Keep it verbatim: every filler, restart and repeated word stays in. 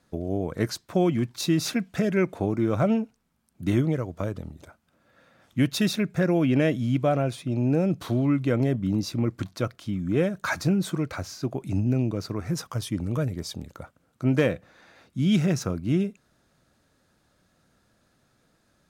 엑스포 유치 실패를 고려한 내용이라고 봐야 됩니다. 유치 실패로 인해 이반할 수 있는 부울경의 민심을 붙잡기 위해 갖은 수를 다 쓰고 있는 것으로 해석할 수 있는 거 아니겠습니까? 근데 이 해석이